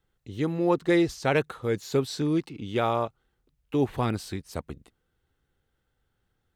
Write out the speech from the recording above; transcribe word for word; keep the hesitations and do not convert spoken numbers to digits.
یِم موت گٔیہِ سڑک حٲدثو سۭتۍ یا طوفانہٕ سۭتۍ سپٕدۍ۔